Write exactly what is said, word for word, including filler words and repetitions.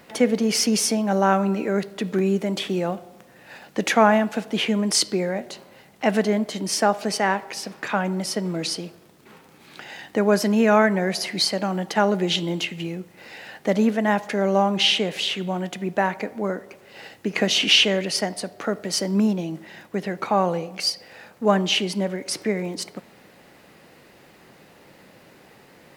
Activity ceasing, allowing the earth to breathe and heal, the triumph of the human spirit, evident in selfless acts of kindness and mercy. There was an E R nurse who said on a television interview that even after a long shift, she wanted to be back at work because she shared a sense of purpose and meaning with her colleagues, one she's never experienced before.